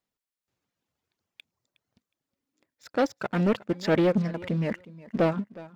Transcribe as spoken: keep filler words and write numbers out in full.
Сказка о мертвой царевне, например, да.